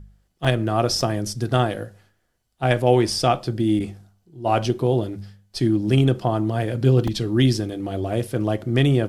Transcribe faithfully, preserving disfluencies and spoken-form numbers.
I am not a science denier. I have always sought to be logical and to lean upon my ability to reason in my life. And like many a